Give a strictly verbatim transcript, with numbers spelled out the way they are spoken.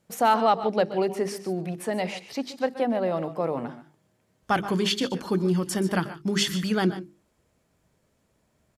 Obsáhla podle policistů více než tři čtvrtě milionu korun. Parkoviště obchodního centra. Muž v bílém